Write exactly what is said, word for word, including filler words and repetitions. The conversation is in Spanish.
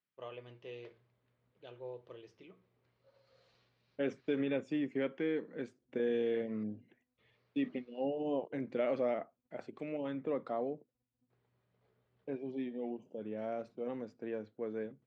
Probablemente algo por el estilo. Este, mira, sí, fíjate, este, sí, que no entrar, o sea, así como entro a cabo, eso sí, me gustaría estudiar una maestría después de